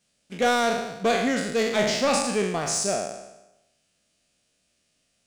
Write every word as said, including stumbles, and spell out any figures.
God, but here's the thing, I trusted in myself.